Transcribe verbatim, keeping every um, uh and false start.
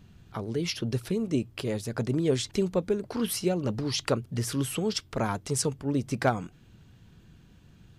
A Lesto defende que as academias têm um papel crucial na busca de soluções para a atenção política.